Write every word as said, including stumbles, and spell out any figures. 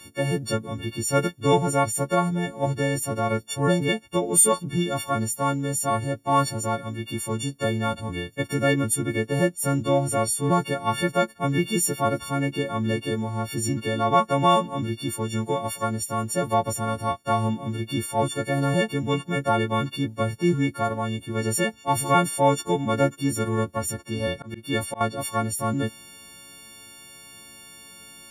पहले जब अमरीकी सदर दो हजार सत्रह में ओहदे सदारत छोड़ेंगे तो उस वक्त भी अफगानिस्तान में साढ़े पाँच हजार अमरीकी फौजी तैनात होंगे। इब्तिदाई मंसूबे के तहत सन दो हजार सोलह के आखिर तक अमरीकी सिफारत खाने के अमले के मुहाफिजीन के अलावा तमाम अमरीकी फौजियों को अफगानिस्तान से वापस आना था। ताहम अमरीकी फौज का कहना है कि मुल्क में तालिबान की बढ़ती हुई कार्रवाई की वजह से अफगान फौज को मदद की जरूरत पड़ सकती है। अमरीकी अफवाज अफगानिस्तान में